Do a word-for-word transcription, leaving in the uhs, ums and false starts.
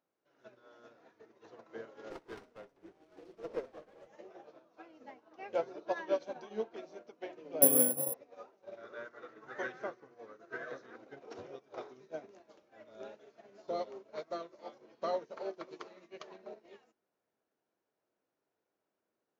Ja, maar dat past wel zo'n driehoek in zit, dan ben je niet blij. Ja, ja. Nee, maar dat kan je vak voor. Dan kun je als je kunt wat je gaat doen. Ja. En, uh, bouwen ze altijd in één richting op?